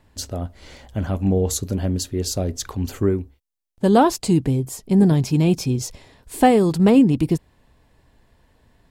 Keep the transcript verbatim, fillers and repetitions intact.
that and have more Southern Hemisphere sites come through. The last two bids in the nineteen eighties failed mainly because